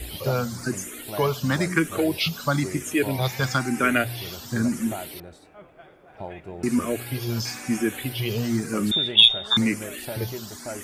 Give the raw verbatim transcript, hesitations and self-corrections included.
äh, als Golf Medical Coach qualifiziert und hast deshalb in deiner ähm, eben auch dieses, diese P G A ähm,